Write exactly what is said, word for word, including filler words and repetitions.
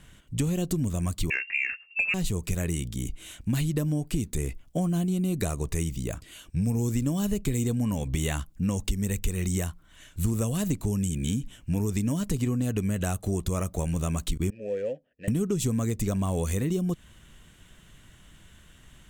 Njohera tu muthamaki wa acokera ringi mahinda mokite ona nie ne ngaguteithia. Muruthi no wathekereire muno mbia no kimirekereria. Thutha wa thiko nini muruthi no ategirwo ni andu menda kuutwara kwa muthamaki wi muoyo na ni undu ucio magetiga mawohereria